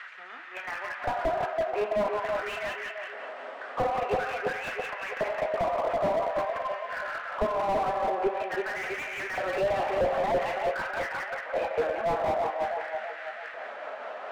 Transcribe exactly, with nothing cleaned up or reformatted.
Y en algunos casos, como como